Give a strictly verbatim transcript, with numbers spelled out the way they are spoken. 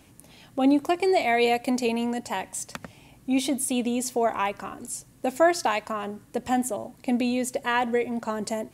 When you click in the area containing the text, you should see these four icons. The first icon, the pencil, can be used to add written content